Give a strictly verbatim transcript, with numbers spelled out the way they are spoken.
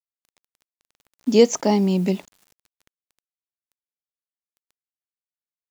детская мебель